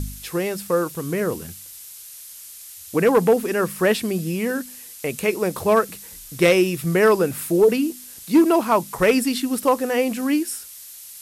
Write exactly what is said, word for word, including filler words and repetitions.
transferred from Maryland. When they were both in their freshman year and Caitlin Clark gave Maryland forty, do you know how crazy she was talking to Angel Reese?